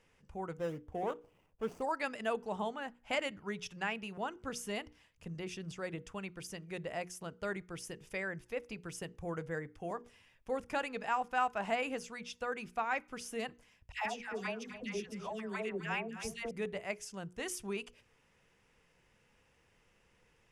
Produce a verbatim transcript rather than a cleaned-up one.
Porterberry Port. For sorghum in Oklahoma, headed reached ninety-one percent. Conditions rated twenty percent good to excellent, thirty percent fair, and fifty percent Porterberry Port. Fourth cutting of alfalfa hay has reached thirty-five percent. Pasture range conditions only rated nine percent good to excellent this week.